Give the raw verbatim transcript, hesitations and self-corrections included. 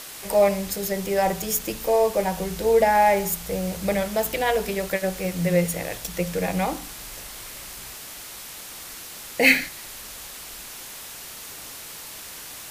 con su sentido artístico, con la cultura, este, bueno, más que nada lo que yo creo que debe ser arquitectura, ¿no?